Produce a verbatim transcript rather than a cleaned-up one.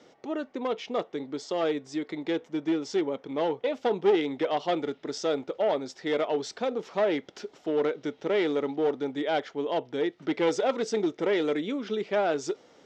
pretty much nothing besides you can get the D L C weapon now. If I'm being one hundred percent honest here, I was kind of hyped for the trailer more than the actual update, because every single trailer usually has